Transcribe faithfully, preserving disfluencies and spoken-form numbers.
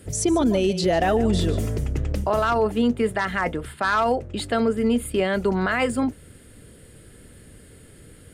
Simoneide Araújo. Olá, ouvintes da Rádio F A O. Estamos iniciando mais um